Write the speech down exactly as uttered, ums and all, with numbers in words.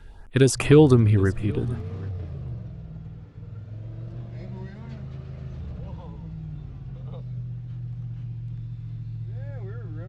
It has killed him, he repeated.